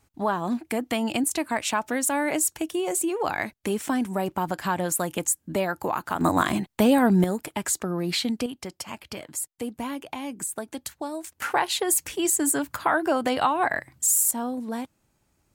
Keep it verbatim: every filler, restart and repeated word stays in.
Well, good thing Instacart shoppers are as picky as you are. They find ripe avocados like it's their guac on the line. They are milk expiration date detectives. They bag eggs like the twelve precious pieces of cargo they are. So let